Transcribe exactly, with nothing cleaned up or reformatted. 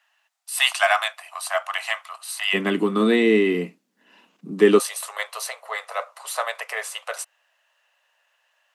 Sí, claramente. O sea, por ejemplo, si en alguno de, de los instrumentos se encuentra justamente que es hiper